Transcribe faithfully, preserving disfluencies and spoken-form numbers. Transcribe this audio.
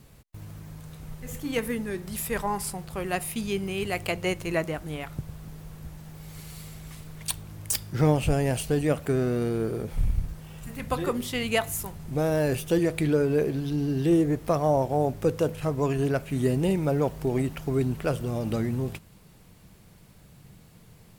Est-ce qu'il y avait une différence entre la fille aînée, la cadette et la dernière? J'en sais rien, c'est-à-dire que... C'était pas les... comme chez les garçons. Ben, c'est-à-dire que le, les parents auront peut-être favorisé la fille aînée, mais alors pour y trouver une place dans, dans une autre.